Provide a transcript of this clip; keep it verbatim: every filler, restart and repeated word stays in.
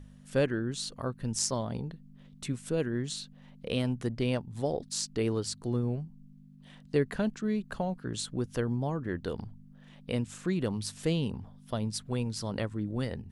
Fetters are consigned to fetters and the damp vault's dayless gloom. Their country conquers with their martyrdom, and freedom's fame finds wings on every wind.